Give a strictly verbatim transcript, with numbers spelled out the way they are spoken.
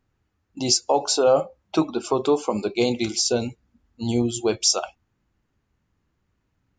This hoaxer took the photo from the Gainesville Sun news website.